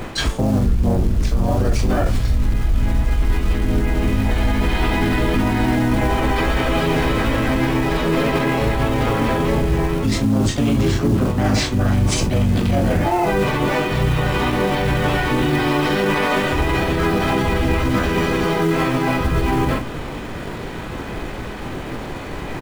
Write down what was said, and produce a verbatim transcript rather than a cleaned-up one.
Time moment, all that's left. It's the most dangerous group of masterminds band together.